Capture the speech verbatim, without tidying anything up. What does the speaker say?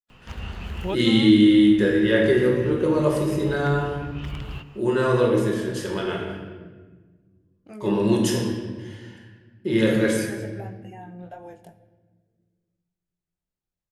Y te diría que yo creo que voy a la oficina una o dos veces en semana, como Ya. mucho. Y el Y resto, no se plantean la vuelta.